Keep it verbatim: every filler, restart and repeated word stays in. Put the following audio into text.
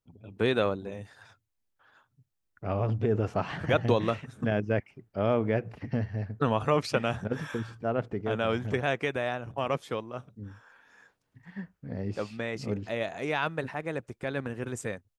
البيضة ولا ايه؟ اه البيضة صح. بجد والله. لا ذكي اه بجد. انا ما اعرفش انا. انا قلت انت مش هتعرف انا تجيبها. قلتها كده يعني، ما اعرفش والله. مم. طب ماشي ماشي، قول لي. ايه ايه يا عم الحاجة اللي بتتكلم من غير لسان؟